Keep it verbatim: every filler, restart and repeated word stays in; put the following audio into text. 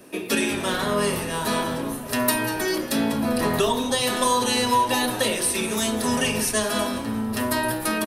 Primavera, ¿dónde podré evocarte si no en tu risa?